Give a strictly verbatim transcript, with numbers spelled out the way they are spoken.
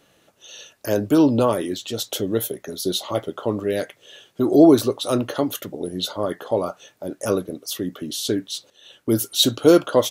And Bill Nighy is just terrific as this hypochondriac who always looks uncomfortable in his high collar and elegant three-piece suits, with superb costumes